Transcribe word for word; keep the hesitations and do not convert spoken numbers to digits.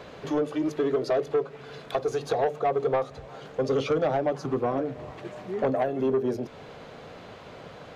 Die und Friedensbewegung Salzburg hat es sich zur Aufgabe gemacht, unsere schöne Heimat zu bewahren und allen Lebewesen